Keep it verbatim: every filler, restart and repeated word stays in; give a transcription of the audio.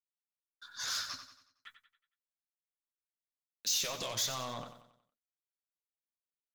小岛上